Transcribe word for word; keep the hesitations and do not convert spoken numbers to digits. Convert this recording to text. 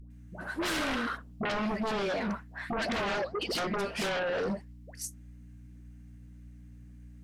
然后就是然后一直就是